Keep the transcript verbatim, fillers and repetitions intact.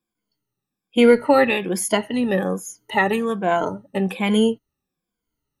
He recorded with Stephanie Mills, Patti LaBelle and Kenny